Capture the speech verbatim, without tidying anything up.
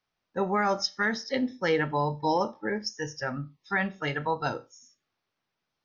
The world's first inflatable bulletproof system for inflatable boats.